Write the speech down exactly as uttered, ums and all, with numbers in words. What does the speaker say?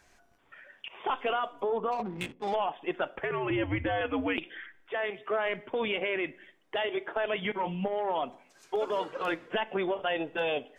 Suck it up, Bulldogs. You lost. It's a penalty every day of the week. James Graham, pull your head in. David Clemmer, you're a moron. Bulldogs got exactly what they deserved.